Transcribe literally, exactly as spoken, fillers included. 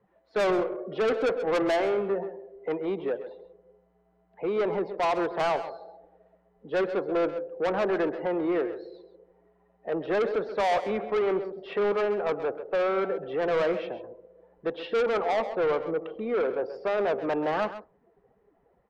So Joseph remained in Egypt, he and his father's house. Joseph lived one hundred ten years. And Joseph saw Ephraim's children of the third generation, the children also of Machir, the son of Manasseh.